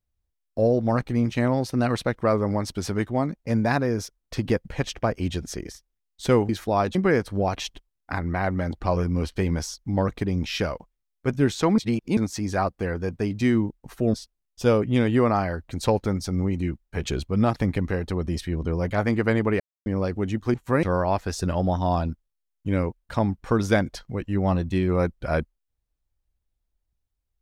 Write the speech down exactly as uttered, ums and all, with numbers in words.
all marketing channels in that respect rather than one specific one, and that is to get pitched by agencies. So these fly, anybody that's watched, and Mad Men's probably the most famous marketing show, but there's so many agencies out there that they do for. So, you know, you and I are consultants and we do pitches, but nothing compared to what these people do. Like, I think if anybody, you know, like, would you please bring to our office in Omaha and, you know, come present what you want to do? I, I